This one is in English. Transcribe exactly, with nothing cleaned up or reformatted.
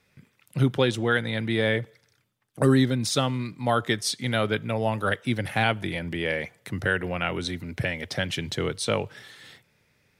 who plays where in the N B A, or even some markets, you know, that no longer even have the N B A compared to when I was even paying attention to it. So